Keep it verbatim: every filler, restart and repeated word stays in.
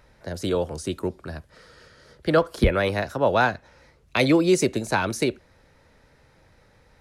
นะครับ ซี อี โอ ของ C Group นะครับพี่นกเขียนไว้ฮะเขาบอกว่าอายุ ยี่สิบถึงสามสิบ